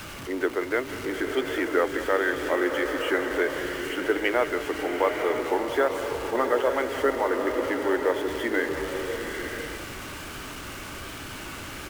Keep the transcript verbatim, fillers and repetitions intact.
independent, instituții de aplicare a legii eficiente și determinate să combată corupția, un angajament ferm al executivului de a susține